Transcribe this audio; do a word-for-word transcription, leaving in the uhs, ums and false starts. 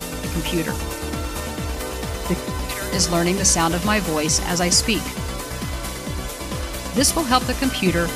computer. The computer is learning the sound of my voice as I speak. This will help the computer